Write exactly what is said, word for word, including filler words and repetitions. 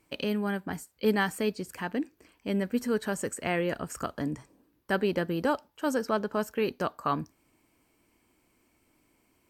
in one of my in our Sage's cabin in the beautiful Trossachs area of Scotland. w w w dot trossachs wild apothecary dot com